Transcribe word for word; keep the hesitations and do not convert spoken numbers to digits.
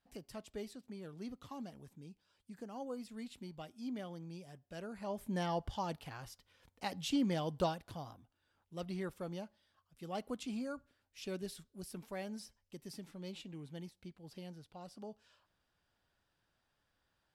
to touch base with me or leave a comment with me, you can always reach me by emailing me at betterhealthnowpodcast at gmail dot com. Love to hear from you. If you like what you hear, share this with some friends. Get this information to as many people's hands as possible.